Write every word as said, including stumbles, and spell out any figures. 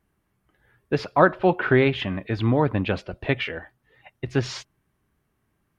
This artful creation is more than just a picture, it's a